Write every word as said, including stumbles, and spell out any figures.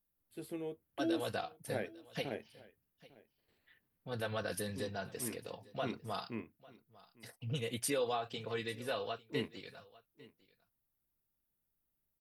じゃあその、まだまトース、だ全、はい、はい。はい。まだまだ全うん、然なんでうん、すけど、まあ、うん、まあ、うん、ね一応ワーキングホリデービザは終わっうん。てっていうような